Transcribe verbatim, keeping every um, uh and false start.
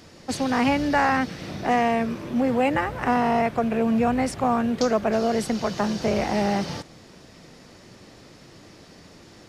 Es una agenda eh, muy buena, eh, con reuniones con turoperadores importantes. Eh.